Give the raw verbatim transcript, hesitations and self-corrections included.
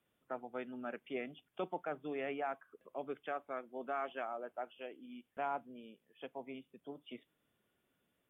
podstawowej numer pięć. To pokazuje, jak w owych czasach włodarze, ale także i radni, szefowie instytucji